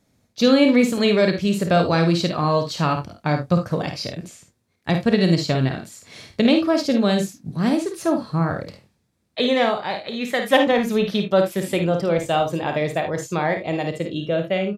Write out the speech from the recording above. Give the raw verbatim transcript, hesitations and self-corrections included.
Julian recently wrote a piece about why we should all chop our book collections. I've put it in the show notes. The main question was, why is it so hard? You know, I, you said sometimes we keep books to signal to ourselves and others that we're smart and that it's an ego thing.